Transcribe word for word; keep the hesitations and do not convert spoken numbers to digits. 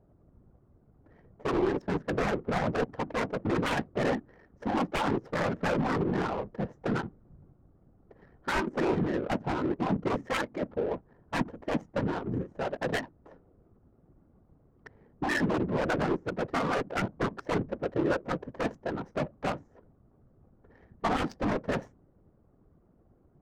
Svenska Dagbladet har pratat med läkare som haft ansvar för många av testerna. Han säger nu att han inte är säker på att testerna visar rätt. Men de båda Vänsterpartiet och Centerpartiet att testerna stoppas. Man måste ha test